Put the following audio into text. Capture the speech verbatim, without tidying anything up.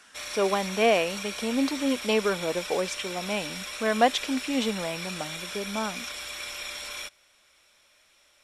So one day they came into the neighborhood of Oyster-le-Main, where much confusion reigned among the good monks.